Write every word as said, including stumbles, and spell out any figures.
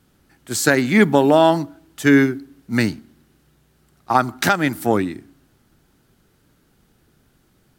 to say, you belong to me. I'm coming for you.